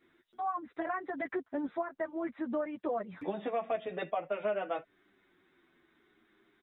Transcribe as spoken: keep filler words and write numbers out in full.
Nu am speranță decât în foarte mulți doritori. Cum se va face departajarea dacă